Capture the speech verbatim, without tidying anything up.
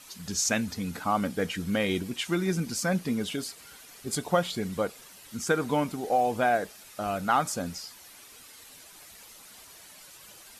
dissenting comment that you've made, which really isn't dissenting. It's just, it's a question. But instead of going through all that uh, nonsense,